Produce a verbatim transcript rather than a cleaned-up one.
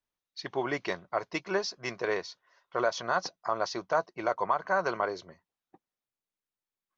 S'hi publiquen articles d'interès relacionats amb la ciutat i la comarca del Maresme.